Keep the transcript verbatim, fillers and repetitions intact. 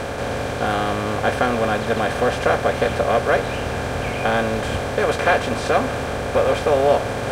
Um, I found when I did my first trap I kept it upright and it was catching some, but there was still a lot.